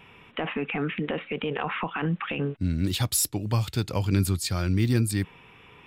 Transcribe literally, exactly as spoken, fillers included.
dafür kämpfen, dass wir den auch voranbringen. Ich habe es beobachtet, auch in den sozialen Medien. Sie